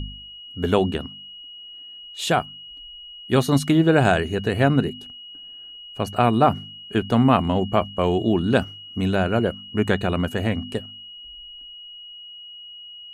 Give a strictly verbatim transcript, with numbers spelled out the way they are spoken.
Bloggen. Tja! Jag som skriver det här heter Henrik. Fast alla, utom mamma och pappa och Olle, min lärare, brukar kalla mig för Henke.